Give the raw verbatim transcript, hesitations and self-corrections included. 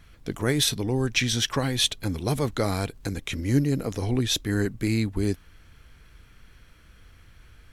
The grace of the Lord Jesus Christ, and the love of God, and the communion of the Holy Spirit be with you.